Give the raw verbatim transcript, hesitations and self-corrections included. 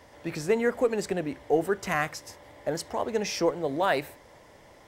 because then your equipment is going to be overtaxed and it's probably going to shorten the life